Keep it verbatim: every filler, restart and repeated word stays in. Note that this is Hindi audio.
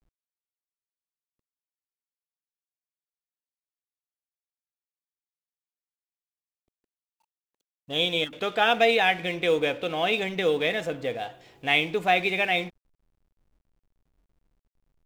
नहीं नहीं, अब तो कहाँ भाई आठ घंटे हो गए, अब तो नौ ही घंटे हो गए ना सब जगह। नाइन टू फाइव की जगह नाइन